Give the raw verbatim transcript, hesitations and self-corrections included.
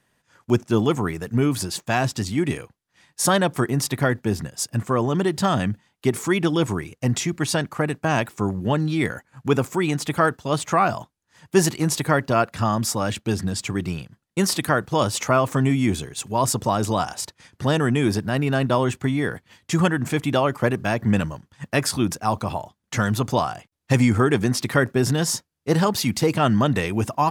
With delivery that moves as fast as you do. Sign up for Instacart Business and for a limited time, get free delivery and two percent credit back for one year with a free Instacart Plus trial. Visit instacart.com slash business to redeem. Instacart Plus trial for new users while supplies last. Plan renews at ninety-nine dollars per year. two hundred fifty dollars credit back minimum. Excludes alcohol. Terms apply. Have you heard of Instacart Business? It helps you take on Monday with